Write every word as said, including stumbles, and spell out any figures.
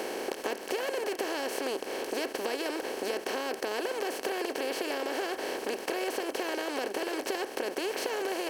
अत्यानन्दितः अस्मि यत् वयं यथा कालं वस्त्राणि प्रेषयामः विक्रयसङ्ख्यानां वर्धनं च प्रतीक्षामहे।